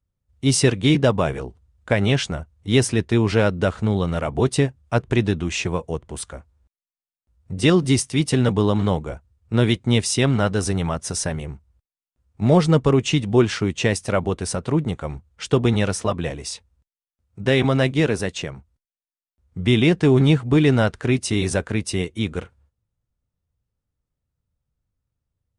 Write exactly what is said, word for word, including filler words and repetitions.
И Сергей добавил: конечно, если ты уже отдохнула на работе от предыдущего отпуска. Дел действительно было много, но ведь не всем надо заниматься самим. Можно поручить большую часть работы сотрудникам, чтобы не расслаблялись. Да и манагеры зачем? Билеты у них были на открытие и закрытие игр.